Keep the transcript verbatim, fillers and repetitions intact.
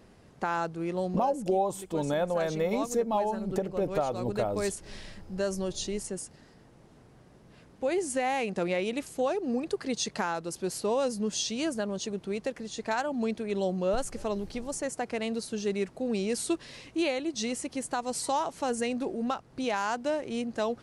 do Elon Musk. Mau gosto, né? Não é nem ser mal interpretado, no caso. Logo depois das notícias. Pois é, então, e aí ele foi muito criticado. As pessoas no X, né, no antigo Twitter, criticaram muito o Elon Musk, falando o que você está querendo sugerir com isso. E ele disse que estava só fazendo uma piada e então